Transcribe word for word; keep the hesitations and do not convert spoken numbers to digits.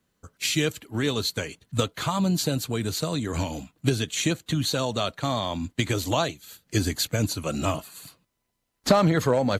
Shift Real Estate, the common sense way to sell your home. Visit shift to sell dot com because life is expensive enough. Tom here for all my